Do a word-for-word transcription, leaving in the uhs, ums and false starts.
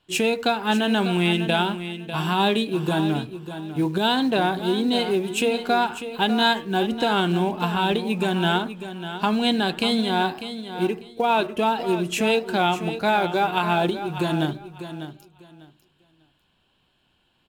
Ebicweka ana na mwenda ahari igana. Uganda eine ebicweka ana na bitano ahari igana hamwe na Kenya erikukwata ebicweka mukaaga ahari igana.